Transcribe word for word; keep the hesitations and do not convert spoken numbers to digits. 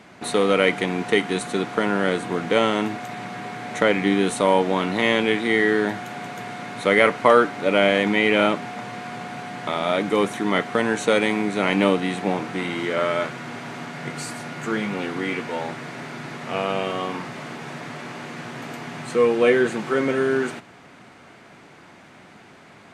so that I can take this to the printer as we're done. Try to do this all one-handed here. So I got a part that I made up. Uh, I go through my printer settings, and I know these won't be uh, extremely readable. Um, so layers and perimeters.